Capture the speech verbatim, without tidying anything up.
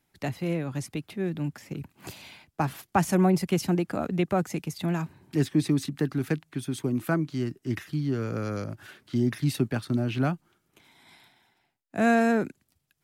tout à fait respectueux. Donc, c'est pas, pas seulement une question d'époque, ces questions-là. Est-ce que c'est aussi peut-être le fait que ce soit une femme qui ait écrit, euh, qui ait écrit ce personnage-là ? euh,